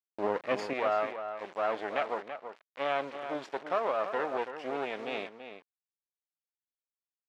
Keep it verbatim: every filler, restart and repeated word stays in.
for S E O and Browser Network, and who's the co-author with Julie and me